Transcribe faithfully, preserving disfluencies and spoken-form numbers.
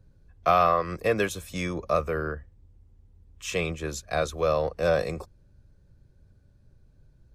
Um, and there's a few other changes as well, uh, including